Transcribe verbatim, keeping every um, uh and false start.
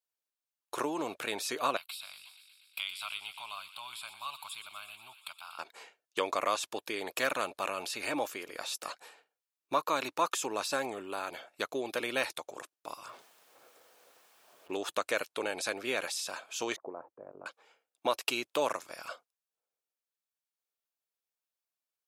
Kruununprinssi Aleksei, keisari Nikolai toisen valkosilmäinen nukkepää, jonka Rasputin kerran paransi hemofiliasta, makaili paksulla sängyllään ja kuunteli lehtokurppaa. Luhtakerttunen sen vieressä, suihkulähteellä, matkii torvea.